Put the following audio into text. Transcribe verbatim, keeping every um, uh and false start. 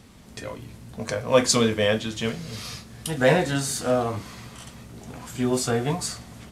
tell you. Okay. Like some of the advantages, Jimmy? Advantages, um, fuel savings.